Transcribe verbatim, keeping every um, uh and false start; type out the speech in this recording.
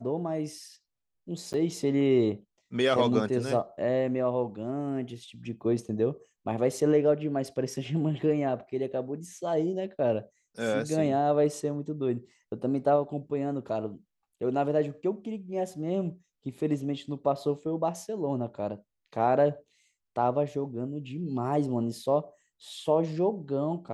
mas não sei se ele Meio é muito arrogante, né? exa... é meio arrogante, esse tipo de coisa, entendeu? Mas vai ser legal demais para esse Saint-Germain ganhar, porque ele acabou de sair, né, cara? Se É, sim. ganhar, vai ser muito doido. Eu também tava acompanhando, cara. Eu, na verdade, o que eu queria que ganhasse mesmo, que infelizmente não passou, foi o Barcelona, cara. Cara, tava jogando demais, mano. E só, só jogão,